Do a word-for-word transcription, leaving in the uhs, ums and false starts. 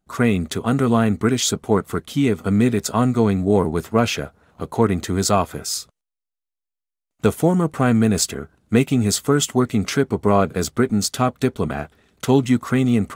Crane to underline British support for Kiev amid its ongoing war with Russia, according to his office. The former Prime Minister, making his first working trip abroad as Britain's top diplomat, told Ukrainian